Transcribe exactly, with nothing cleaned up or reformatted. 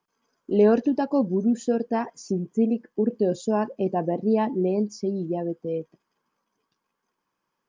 Lehortutako buru-sorta zintzilik urte osoan eta berria lehen sei hilabeteetan.